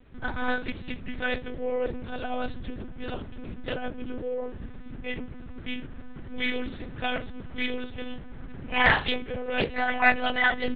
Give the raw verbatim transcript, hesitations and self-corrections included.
Nakakisip divide the world and allow us to develop and interact with the world and with wheels and cars and wheels and everything right now.